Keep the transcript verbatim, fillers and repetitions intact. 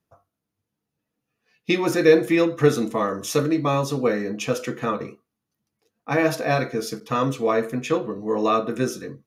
He was at Enfield Prison Farm, seventy miles away in Chester County. I asked Atticus if Tom's wife and children were allowed to visit him.